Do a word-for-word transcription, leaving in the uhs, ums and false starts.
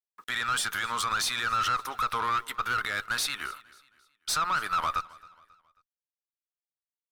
Переносит вину за насилие на жертву, которую и подвергает насилию. Сама виновата.